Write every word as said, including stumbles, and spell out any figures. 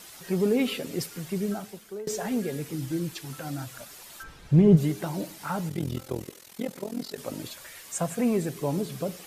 Tribulation, इस पृथ्वी में आपको क्लेश आएंगे, लेकिन दिल छोटा ना कर। मैं जीता हूं, आप भी जीतोगे, ये प्रॉमिस है परमेश्वर। Suffering is a promise, but